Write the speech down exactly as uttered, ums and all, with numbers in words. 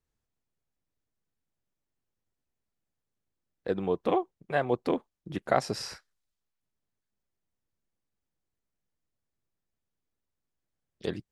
É do motor? Não é motor? De caças? Ele